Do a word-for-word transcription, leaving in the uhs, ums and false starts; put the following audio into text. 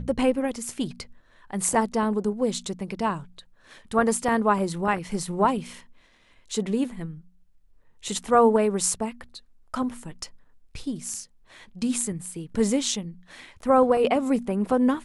the paper at his feet, and sat down with a wish to think it out, to understand why his wife, his wife, should leave him, should throw away respect, comfort, peace, decency, position, throw away everything for nothing.